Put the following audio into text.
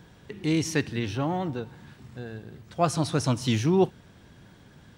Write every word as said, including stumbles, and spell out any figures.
Et cette légende, euh, trois cent soixante-six jours,